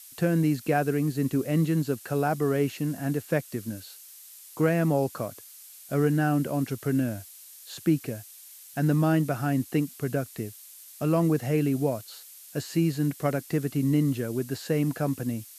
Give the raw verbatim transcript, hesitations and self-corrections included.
turn these gatherings into engines of collaboration and effectiveness. Graham Alcott, a renowned entrepreneur, speaker, and the mind behind Think Productive, along with Haley Watts, a seasoned productivity ninja with the same company,